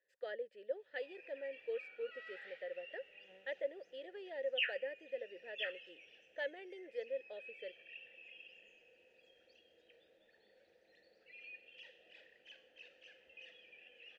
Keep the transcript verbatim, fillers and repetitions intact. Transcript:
కాలేజీలో higher command course పూర్తి చేసిన తర్వాత అతను ఇరవై ఆరవ పదాతిదళ విభాగానికి కమాండింగ్ జనరల్ ఆఫీసర్